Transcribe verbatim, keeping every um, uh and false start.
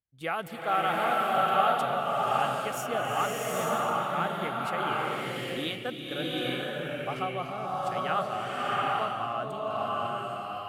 ज्याधिकारः तथा च राज्यस्य राज्ञः कार्यविषये एतद्ग्रन्थे बहवः विषयाः उपपादिताः।